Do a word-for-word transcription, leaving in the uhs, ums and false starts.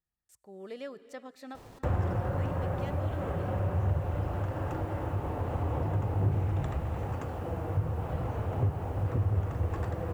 സ്കൂളിലെ ഉച്ചഭക്ഷണം വായിൽ വെക്കാൻ പോലും കൊള്ളില്ല.